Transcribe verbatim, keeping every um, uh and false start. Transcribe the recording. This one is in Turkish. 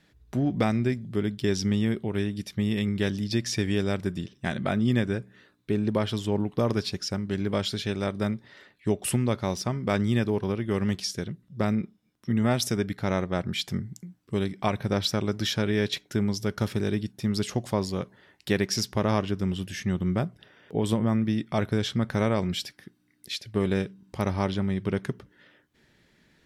Bu bende böyle gezmeyi, oraya gitmeyi engelleyecek seviyelerde değil. Yani ben yine de belli başlı zorluklar da çeksem, belli başlı şeylerden yoksun da kalsam ben yine de oraları görmek isterim. Ben üniversitede bir karar vermiştim. Böyle arkadaşlarla dışarıya çıktığımızda, kafelere gittiğimizde çok fazla gereksiz para harcadığımızı düşünüyordum ben. O zaman bir arkadaşımla karar almıştık. İşte böyle para harcamayı bırakıp